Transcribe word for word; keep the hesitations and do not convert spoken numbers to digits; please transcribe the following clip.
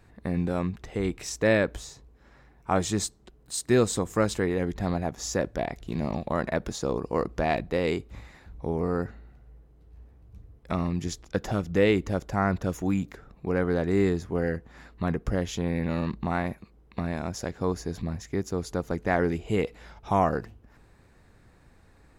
and um, take steps, I was just still so frustrated every time I'd have a setback, you know, or an episode, or a bad day, or um, just a tough day, tough time, tough week, whatever that is, where my depression or my my uh, psychosis, my schizo, stuff like that really hit hard.